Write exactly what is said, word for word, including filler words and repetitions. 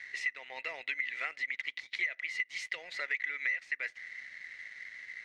C'est dans mandat en deux mille vingt, Dimitri Kiké a pris ses distances avec le maire Sébastien